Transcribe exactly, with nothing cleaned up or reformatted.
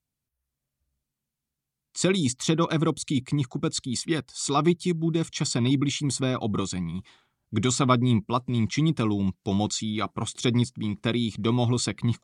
Celý středoevropský knihkupecký svět slaviti bude v čase nejbližším své obrození. K dosavadním platným činitelům, pomocí a prostřednictvím kterých domohl se knihkupectví